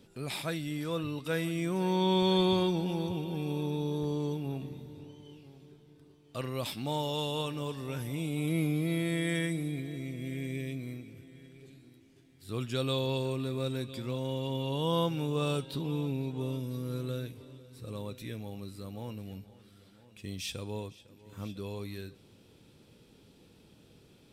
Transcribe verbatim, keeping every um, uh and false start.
الحي القيوم الرحمن الرحيم ذو الجلال والإكرام وأتوب إليه. صلواتی امام زمانمون که این شباب هم دعای